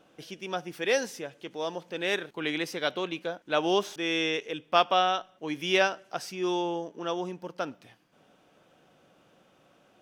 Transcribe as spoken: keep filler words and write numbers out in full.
legítimas diferencias que podamos tener con la Iglesia Católica, la voz del Papa hoy día ha sido una voz importante.